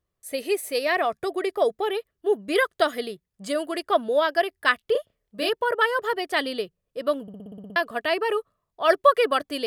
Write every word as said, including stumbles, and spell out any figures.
ସେହି ସେୟାର୍ ଅଟୋଗୁଡ଼ିକ ଉପରେ ମୁଁ ବିରକ୍ତ ହେଲି ଯେଉଁଗୁଡ଼ିକ ମୋ ଆଗରେ କାଟି ବେପର୍ବାୟ ଭାବେ ଚାଲିଲେ ଏବଂ ଘଟାଇବାରୁ ଅଳ୍ପକେ ବର୍ତ୍ତିଲେ।